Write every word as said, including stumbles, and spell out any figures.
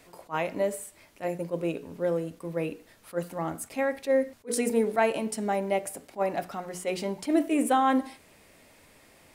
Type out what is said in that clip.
quietness that I think will be really great for Thrawn's character, which leads me right into my next point of conversation. Timothy Zahn